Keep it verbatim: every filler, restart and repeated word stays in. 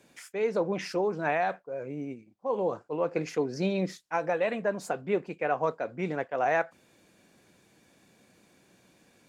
fez alguns shows na época e rolou, rolou aqueles showzinhos. A galera ainda não sabia o que era rockabilly naquela época.